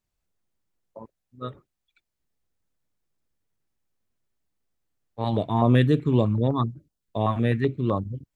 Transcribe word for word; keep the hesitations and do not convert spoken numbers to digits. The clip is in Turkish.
Valla A M D kullandım ama A M D kullandım.